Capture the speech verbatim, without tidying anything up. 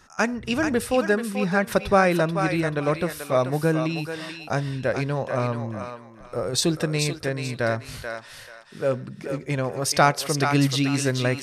And even and before even them, before we had Fatwa Ilamgiri and a lot of uh, Mughalli and, uh, you know, um, uh, Sultanate and, uh, uh, you know, starts from the Giljis and like